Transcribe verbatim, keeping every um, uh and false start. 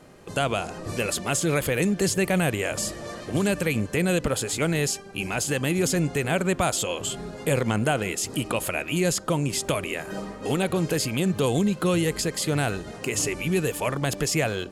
Octava, de los más referentes de Canarias. Una treintena de procesiones y más de medio centenar de pasos, hermandades y cofradías con historia. Un acontecimiento único y excepcional que se vive de forma especial